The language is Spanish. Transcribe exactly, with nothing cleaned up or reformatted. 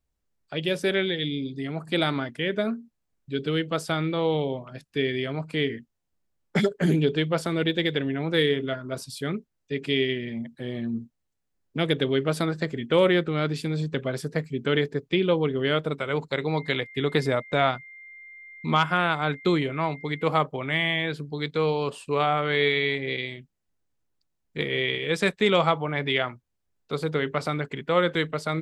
Hay que hacer el, el, digamos que la maqueta. Yo te voy pasando, este, digamos que yo estoy pasando ahorita que terminamos de la, la sesión, de que, eh, no, que te voy pasando este escritorio, tú me vas diciendo si te parece este escritorio, este estilo, porque voy a tratar de buscar como que el estilo que se adapta más a- al tuyo, ¿no? Un poquito japonés, un poquito suave, eh, ese estilo japonés, digamos. Entonces te voy pasando escritorio, te voy pasando